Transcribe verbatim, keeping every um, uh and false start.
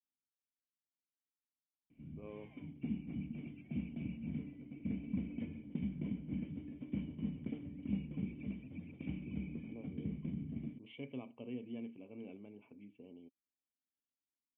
اه. لا، مش شايف العبقرية دي يعني في الأغاني الألماني الحديثة يعني.